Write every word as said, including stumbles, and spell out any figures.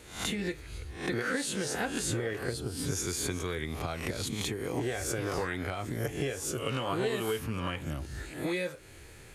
to the the Christmas episode. Merry Christmas. This is scintillating podcast material. Yes, I know. Pouring coffee. Yes. Oh, no, I'll hold it away from the mic now. We have